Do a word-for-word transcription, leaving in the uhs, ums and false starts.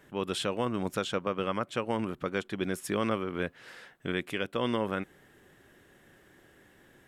בהוד השרון, במוצא שבת ברמת שרון, ופגשתי בנס ציונה ובקריית אונו, ואני...